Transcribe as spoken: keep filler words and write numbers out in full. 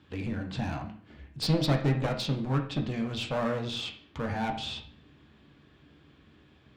here in town. It seems like they've got some work to do as far as perhaps